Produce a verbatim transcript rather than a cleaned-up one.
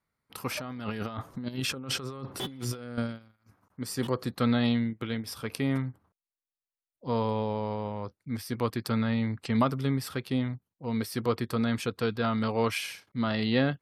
תחושה מרירה מה-אי שלוש הזאת, אם זה מסיבות עיתונאים בלי משחקים, או מסיבות עיתונאים כמעט בלי משחקים, או מסיבות עיתונאים שאתה יודע מראש מה יהיה,